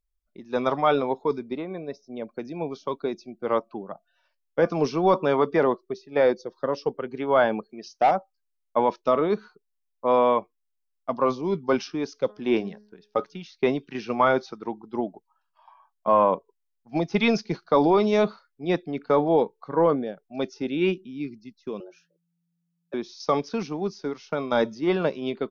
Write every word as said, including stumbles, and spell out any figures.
И для нормального хода беременности необходима высокая температура. Поэтому животные, во-первых, поселяются в хорошо прогреваемых местах, а во-вторых, э, образуют большие скопления. То есть фактически они прижимаются друг к другу. Э, в материнских колониях нет никого, кроме матерей и их детенышей. То есть самцы живут совершенно отдельно, и никакой